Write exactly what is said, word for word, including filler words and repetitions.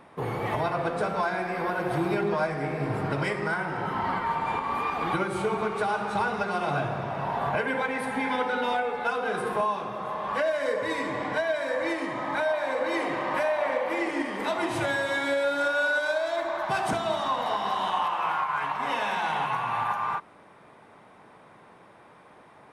हमारा बच्चा तो आया नहीं, हमारा जूनियर तो आया नहीं, द मेन मैन जो इस शो को चार चांद लगा रहा है। Everybody scream out the loudest for A B A B A B A B Abhishek Bachchan.